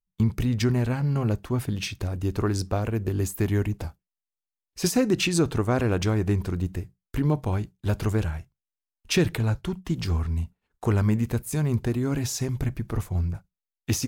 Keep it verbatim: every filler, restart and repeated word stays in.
imprigioneranno la tua felicità dietro le sbarre dell'esteriorità. Se sei deciso a trovare la gioia dentro di te, prima o poi la troverai. Cercala tutti i giorni, con la meditazione interiore sempre più profonda, e